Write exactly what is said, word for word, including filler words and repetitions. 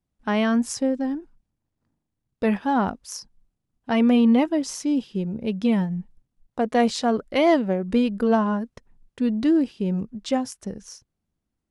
I answer them, perhaps I may never see him again, but I shall ever be glad to do him justice.